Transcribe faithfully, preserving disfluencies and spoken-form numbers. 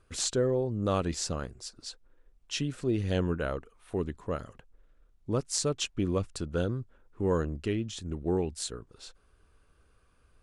Sterile, naughty sciences, chiefly hammered out for the crowd. Let such be left to them who are engaged in the world service.